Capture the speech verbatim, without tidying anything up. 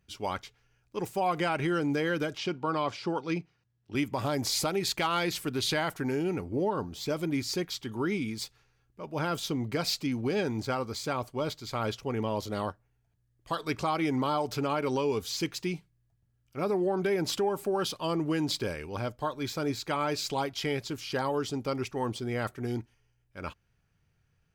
Just watch. A little fog out here and there. That should burn off shortly. Leave behind sunny skies for this afternoon, a warm seventy-six degrees, but we'll have some gusty winds out of the southwest as high as twenty miles an hour. Partly cloudy and mild tonight, a low of sixty. Another warm day in store for us on Wednesday. We'll have partly sunny skies, slight chance of showers and thunderstorms in the afternoon, and a